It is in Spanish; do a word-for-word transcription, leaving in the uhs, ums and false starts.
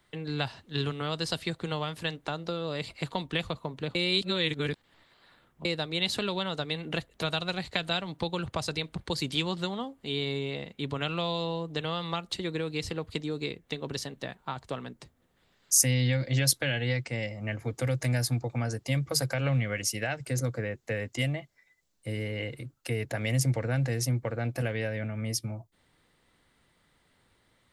en las- los nuevos desafíos que uno va enfrentando es, es complejo, es complejo. Eh, eh, también eso es lo bueno, también res- tratar de rescatar un poco los pasatiempos positivos de uno eh, y ponerlo de nuevo en marcha, yo creo que ese es el objetivo que tengo presente actualmente. Sí, yo, yo esperaría que en el futuro tengas un poco más de tiempo, sacar la universidad, que es lo que de- te detiene, eh, que también es importante, es importante la vida de uno mismo.